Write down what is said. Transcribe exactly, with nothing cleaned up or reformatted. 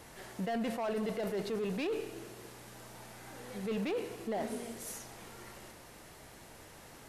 then the fall in the temperature will be will be less.